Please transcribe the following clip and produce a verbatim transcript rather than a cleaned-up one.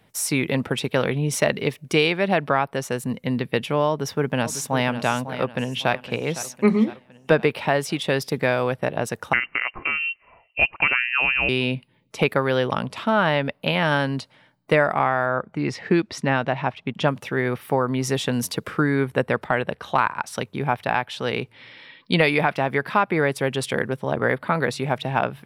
suit in particular. And he said, if David had brought this as an individual, this would have been a oh, slam been dunk, a slam, open and shut case. Mm-hmm. But because he chose to go with it as a class, take a really long time, and there are these hoops now that have to be jumped through for musicians to prove that they're part of the class. Like you have to actually, you know, you have to have your copyrights registered with the Library of Congress. You have to have